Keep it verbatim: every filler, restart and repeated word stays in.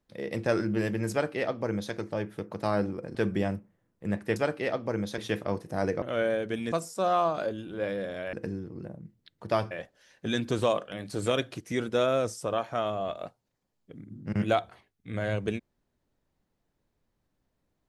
إيه، انت بالنسبه لك ايه اكبر المشاكل طيب في القطاع الطبي يعني، انك بالنسبه لك ايه اكبر المشاكل تكشف او تتعالج او آه، بالنسبة خاصة ال- ال- ال- القطاع. الانتظار الانتظار الكتير ده الصراحة. مم. لا، ما